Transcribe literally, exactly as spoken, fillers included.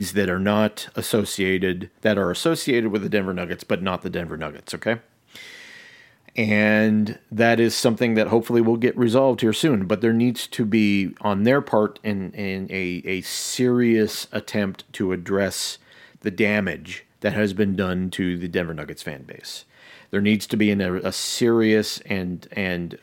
that are not associated, that are associated with the Denver Nuggets, but not the Denver Nuggets, okay? And that is something that hopefully will get resolved here soon. But there needs to be, on their part, in, in a, a serious attempt to address the damage that has been done to the Denver Nuggets fan base. There needs to be an, a serious and and